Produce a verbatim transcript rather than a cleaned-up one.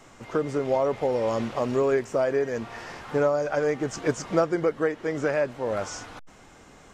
Crimson Water Polo. I'm, I'm really excited, and you know, I, I think it's, it's nothing but great things ahead for us.